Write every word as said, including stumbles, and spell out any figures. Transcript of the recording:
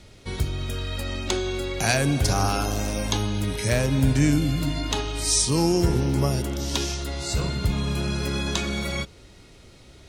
And time can do so much. So